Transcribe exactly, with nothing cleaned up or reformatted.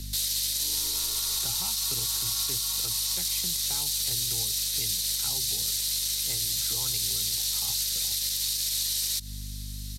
The hospital consists of Section South and North in Aalborg and Dronninglund Hospital.